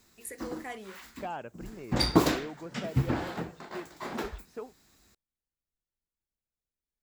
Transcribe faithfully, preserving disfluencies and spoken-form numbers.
O que você colocaria? Cara, primeiro, eu gostaria de ter... Se eu